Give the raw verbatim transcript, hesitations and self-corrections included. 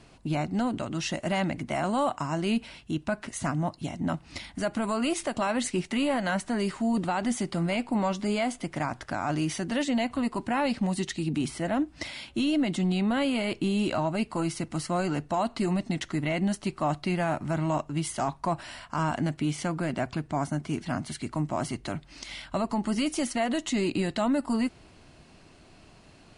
Jedno, doduše remek delo, ali ipak samo jedno. Zapravo lista klavirskih trija nastalih u dvadesetom veku možda jeste kratka, ali sadrži nekoliko pravih muzičkih bisera i među njima je i ovaj koji se po svojoj lepoti i umetničkoj vrednosti kotira vrlo visoko, a napisao ga je dakle poznati francuski kompozitor. Ova kompozicija svedoči i o tome koliko